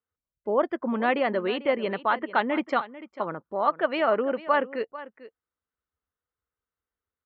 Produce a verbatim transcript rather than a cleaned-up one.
போறதுக்கு முன்னாடி அந்த வெயிட்டர் என்ன பார்த்து கண்ணடிச்சான். அவனை பார்க்கவே அருவருப்பா இருக்கு.